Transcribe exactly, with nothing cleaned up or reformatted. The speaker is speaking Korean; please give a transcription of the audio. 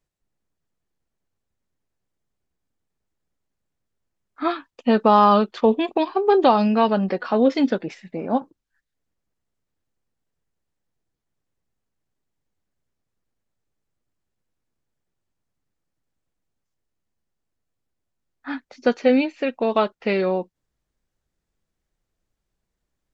대박. 저 홍콩 한 번도 안 가봤는데 가보신 적 있으세요? 진짜 재밌을 것 같아요.